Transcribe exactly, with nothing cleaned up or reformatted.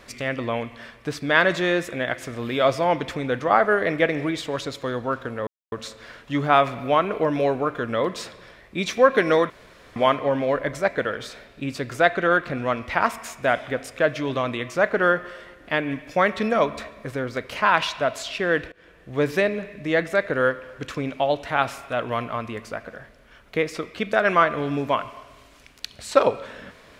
standalone. This manages and acts as a liaison between the driver and getting resources for your worker nodes. You have one or more worker nodes. Each worker node one or more executors. Each executor can run tasks that get scheduled on the executor. And point to note is there's a cache that's shared within the executor between all tasks that run on the executor. Okay, so keep that in mind and we'll move on. So